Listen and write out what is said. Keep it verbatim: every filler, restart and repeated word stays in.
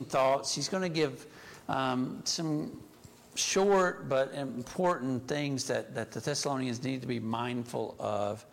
thoughts. He's going to give um, some short but important things that, that the Thessalonians need to be mindful of.